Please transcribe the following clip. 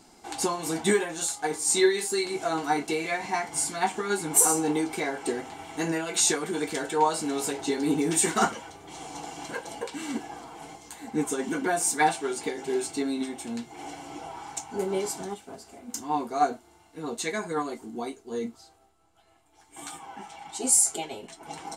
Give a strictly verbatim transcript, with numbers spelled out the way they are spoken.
Someone's like, dude, I just, I seriously, um, I data hacked Smash Bros. And found the new character. And they, like, showed who the character was, and it was, like, Jimmy Neutron. It's, like, the best Smash Bros. Character is Jimmy Neutron. The new Smash Bros. Character. Oh, God. Ew, check out her, like, white legs. She's skinny.